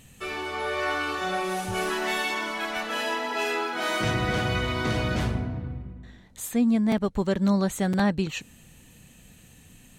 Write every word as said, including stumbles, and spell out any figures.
Синє небо повернулося набільш